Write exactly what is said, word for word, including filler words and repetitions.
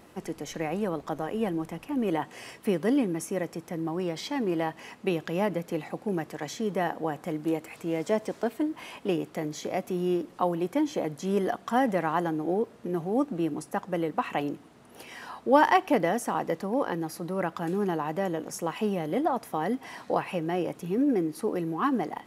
التشريعية والقضائية المتكاملة في ظل المسيرة التنموية الشاملة بقيادة الحكومة الرشيدة وتلبية احتياجات الطفل لتنشئته أو لتنشئة جيل قادر على النهوض بمستقبل البحرين. وأكد سعادته أن صدور قانون العدالة الإصلاحية للأطفال وحمايتهم من سوء المعاملة